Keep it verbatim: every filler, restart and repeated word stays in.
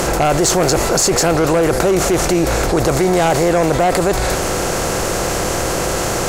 Uh, this one's a six hundred litre P fifty with the Vineyard head on the back of it.